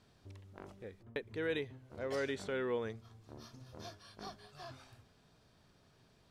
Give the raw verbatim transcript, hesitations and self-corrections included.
Okay, get ready. I've already started rolling.